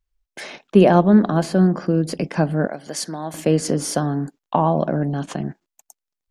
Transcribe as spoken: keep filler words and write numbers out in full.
The album also includes a cover of the Small Faces song "All or Nothing".